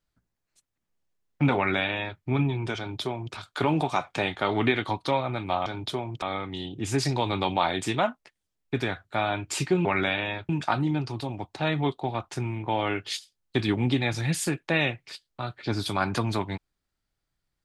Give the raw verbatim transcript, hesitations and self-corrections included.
근데 원래 부모님들은 좀 다 그런 것 같아. 그러니까 우리를 걱정하는 마음은 좀 마음이 있으신 거는 너무 알지만, 그래도 약간 지금 원래 음, 아니면 도전 못 해볼 것 같은 걸 그래도 용기 내서 했을 때, 아, 그래도 좀 안정적인